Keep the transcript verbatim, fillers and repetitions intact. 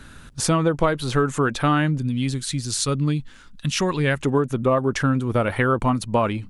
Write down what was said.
The sound of their pipes is heard for a time, then the music ceases suddenly, and shortly afterward the dog returns without a hair upon its body,